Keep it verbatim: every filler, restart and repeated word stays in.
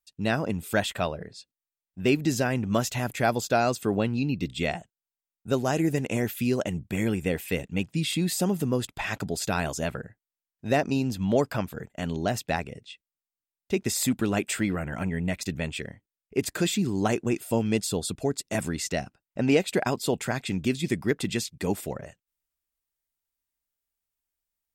now in fresh colors. They've designed must-have travel styles for when you need to jet. The lighter-than-air feel and barely-there fit make these shoes some of the most packable styles ever. That means more comfort and less baggage. Take the super light Tree Runner on your next adventure. Its cushy, lightweight foam midsole supports every step, and the extra outsole traction gives you the grip to just go for it.